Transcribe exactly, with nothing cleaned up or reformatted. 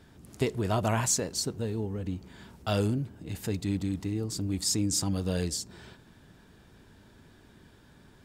fit with other assets that they already own if they do do deals, and we've seen some of those